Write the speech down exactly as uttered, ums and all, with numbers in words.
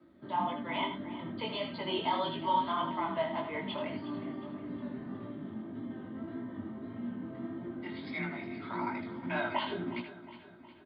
dollar grant to give to the eligible nonprofit of your choice. This is going to make me cry. Um,